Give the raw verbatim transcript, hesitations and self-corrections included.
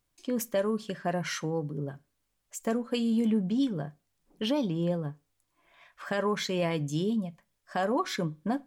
И у старухи хорошо было. Старуха ее любила, жалела. В хорошее оденет, хорошим